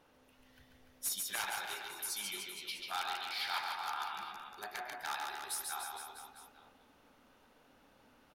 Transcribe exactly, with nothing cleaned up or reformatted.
Si tratta del consiglio municipale di Shah Aman, la capitale dello stato.